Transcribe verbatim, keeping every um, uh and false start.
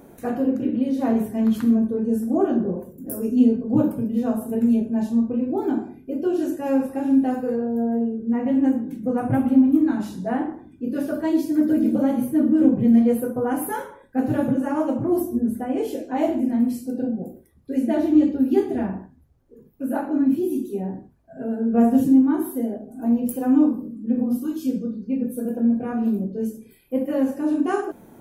которые приближались в конечном итоге с городу, и город приближался, вернее, к нашему полигону, это уже, скажем так, наверное, была проблема не наша, да? И то, что в конечном итоге была действительно вырублена лесополоса, которая образовала просто настоящую аэродинамическую трубу. То есть даже нету ветра, по законам физики воздушные массы, они все равно в любом случае будут двигаться в этом направлении. То есть это, скажем так,